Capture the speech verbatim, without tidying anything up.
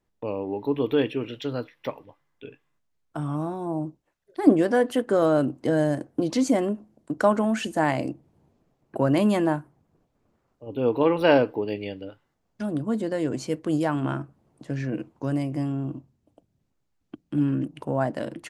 呃，我工作对，就是正在找嘛，对。哦，那你觉得这个呃，你之前高中是在国内念的，呃，对，我高中在国内念的。然后你会觉得有一些不一样吗？就是国内跟嗯国外的。